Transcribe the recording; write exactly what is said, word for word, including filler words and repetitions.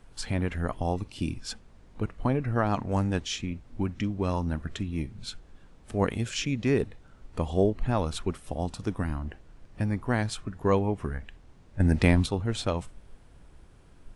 handed her all the keys, but pointed her out one that she would do well never to use, for if she did, the whole palace would fall to the ground, and the grass would grow over it, and the damsel herself